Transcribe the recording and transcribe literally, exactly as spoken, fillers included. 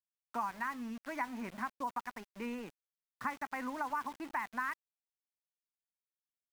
ก่อนหน้านี้ก็ยังเห็นทำตัวปกติดีใครจะไปรู้ล่ะว่าเขากินแบบนั้น